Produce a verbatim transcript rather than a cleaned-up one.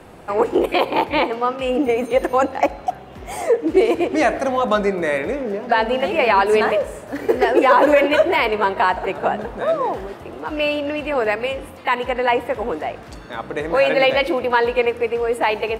මම ඉන්නේ විදියට හොඳයි. මේ මේ ඇත්තටම මම බඳින්නේ නැහැ නේ. බඳින්න තියා යාළු වෙන්නේ. යාළු වෙන්නෙත් නැහැ නේ මං කාත් එක්කවත්. මම මේ ඉන්න විදිය හොඳයි. මේ තනිකර ලයිෆ් එක හොඳයි. අපිට එහෙම ඔය ඉඳලා ඉන්න චූටි මල්ලි කෙනෙක් ඉතින් ওই සයිඩ් එකේ